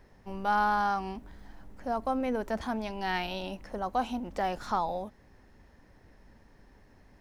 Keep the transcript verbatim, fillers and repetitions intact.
บ้างคือเราก็ไม่รู้จะทำยังไงคือเราก็เห็นใจเขา